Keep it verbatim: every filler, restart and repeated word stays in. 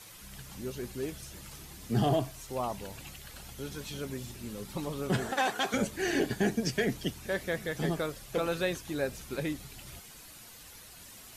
Już Eclipse? No. Słabo. Życzę ci, żebyś zginął, to może być. Dzięki. Hehehe, he, he, he, koleżeński let's play.